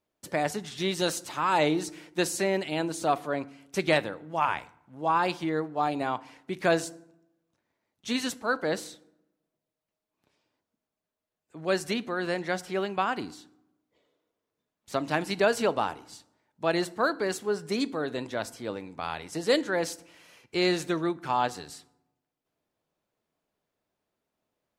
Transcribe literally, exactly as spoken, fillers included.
this passage, Jesus ties the sin and the suffering together. Why? Why here? Why now? Because Jesus' purpose was deeper than just healing bodies. Sometimes he does heal bodies, but his purpose was deeper than just healing bodies. His interest is the root causes.